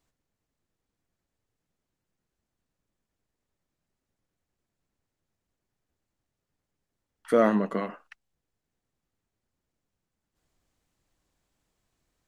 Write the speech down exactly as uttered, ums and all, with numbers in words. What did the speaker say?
فاهمك اه.